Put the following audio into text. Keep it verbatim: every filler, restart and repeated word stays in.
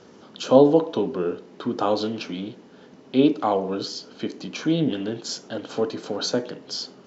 twelve October two thousand three, eight hours fifty-three minutes and forty-four seconds.